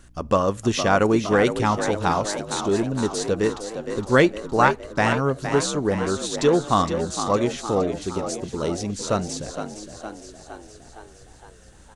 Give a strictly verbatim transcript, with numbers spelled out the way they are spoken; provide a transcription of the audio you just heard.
Above the shadowy gray council house that stood in the midst of it, the great black banner of the surrender still hung in sluggish folds against the blazing sunset.